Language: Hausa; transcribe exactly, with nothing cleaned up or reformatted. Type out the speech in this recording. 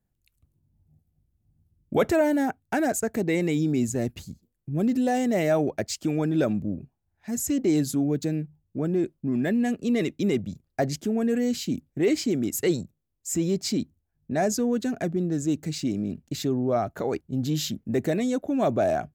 Wata rana ana tsaka da yanayi mai zafi, wani dila yana yawo a cikin wani lambu, har sai da ya zo wajen wani nunannen inabi a jikin wani reshe, reshe mai tsayi, sai ya ce, na zo wajen abin da zai kashe min ƙishirwa kawai, in ji shi, daga nan ya koma baya.